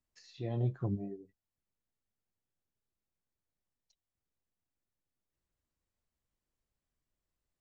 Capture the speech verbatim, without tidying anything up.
Acción y comedia.